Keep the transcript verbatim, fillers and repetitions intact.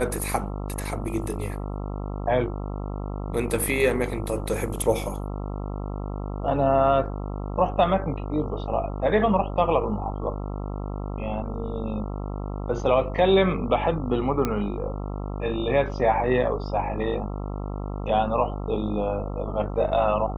تتحب تتحب جدا يعني. حلو. وانت في اماكن طب تحب تروحها؟ انا رحت اماكن كتير بصراحه، تقريبا رحت اغلب المحافظات يعني. بس لو اتكلم بحب المدن ال- اللي هي السياحيه او الساحليه. يعني رحت ال- الغردقه، رحت